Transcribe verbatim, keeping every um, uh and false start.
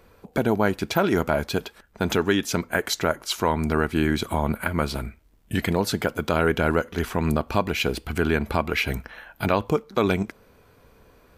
What better way to tell you about it than to read some extracts from the reviews on Amazon? You can also get the diary directly from the publishers, Pavilion Publishing, and I'll put the link